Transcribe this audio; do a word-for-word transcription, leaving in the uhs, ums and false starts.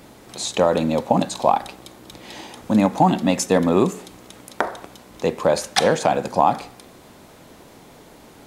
starting the opponent's clock. When the opponent makes their move, they press their side of the clock,